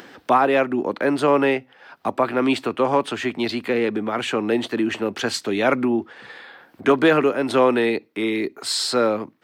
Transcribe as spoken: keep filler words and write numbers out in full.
pár yardů od endzóny a pak namísto toho, co všichni říkají, by Marshawn Lynch, který už měl přes sto yardů, doběhl do endzóny i s